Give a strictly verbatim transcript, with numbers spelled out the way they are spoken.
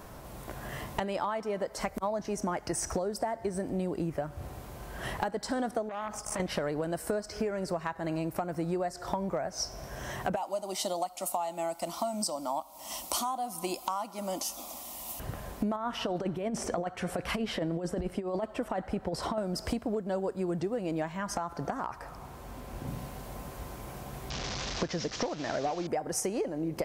And the idea that technologies might disclose that isn't new either. At the turn of the last century, when the first hearings were happening in front of the U S Congress about whether we should electrify American homes or not, part of the argument marshaled against electrification was that if you electrified people's homes, people would know what you were doing in your house after dark. Which is extraordinary, right? Well, you'd be able to see in and you'd get